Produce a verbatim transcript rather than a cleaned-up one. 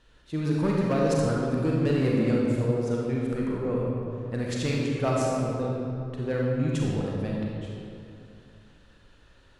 She was acquainted by this time with a good many of the young fellows of Newspaper Row, and exchanged gossip with them to their mutual advantage.